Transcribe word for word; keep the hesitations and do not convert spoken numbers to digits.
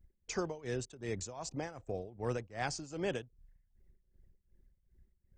turbo is to the exhaust manifold where the gas is emitted,